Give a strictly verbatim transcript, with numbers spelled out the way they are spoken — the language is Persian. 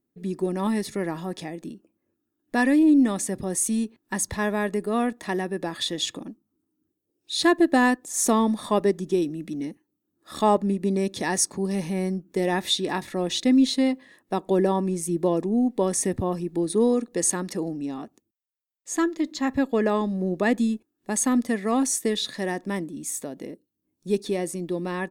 بیگناهت رو رها کردی. برای این ناسپاسی از پروردگار طلب بخشش کن. شب بعد سام خواب دیگه‌ای می‌بینه. خواب می‌بینه که از کوه هند درفشی افراشته میشه و غلامی زیبارو با سپاهی بزرگ به سمت او میاد. سمت چپ غلام موبدی و سمت راستش خردمندی ایستاده. یکی از این دو مرد